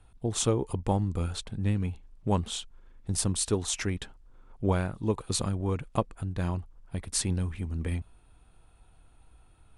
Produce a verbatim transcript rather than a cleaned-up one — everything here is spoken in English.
Also a bomb burst near me, once, in some still street, where, look as I would up and down, I could see no human being.